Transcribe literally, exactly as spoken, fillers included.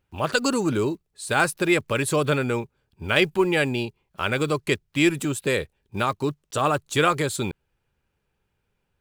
మత గురువులు శాస్త్రీయ పరిశోధనను, నైపుణ్యాన్ని అణగదొక్కే తీరు చూస్తే నాకు చాలా చిరాకేస్తుంది.